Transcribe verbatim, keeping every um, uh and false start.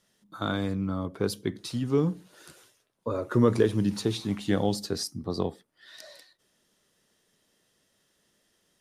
einer Perspektive. Oder können wir gleich mal die Technik hier austesten, pass auf.